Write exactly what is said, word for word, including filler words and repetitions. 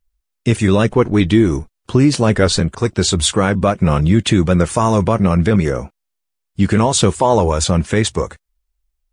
If you like what we do, please like us and click the subscribe button on YouTube and the follow button on Vimeo. You can also follow us on Facebook.